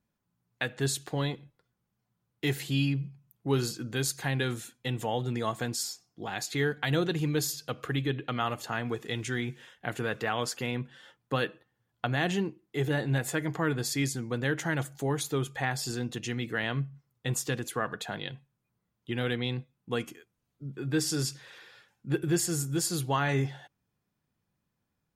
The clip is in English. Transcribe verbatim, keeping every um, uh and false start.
at this point, if he was this kind of involved in the offense last year, I know that he missed a pretty good amount of time with injury after that Dallas game, but imagine if that in that second part of the season, when they're trying to force those passes into Jimmy Graham, instead it's Robert Tonyan. You know what I mean? Like this is, this is, this is why